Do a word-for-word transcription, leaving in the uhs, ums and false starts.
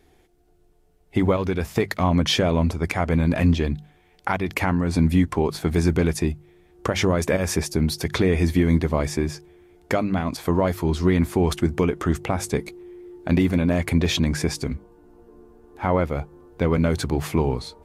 He welded a thick armored shell onto the cabin and engine, added cameras and viewports for visibility, pressurized air systems to clear his viewing devices, gun mounts for rifles reinforced with bulletproof plastic, and even an air conditioning system. However, there were notable flaws.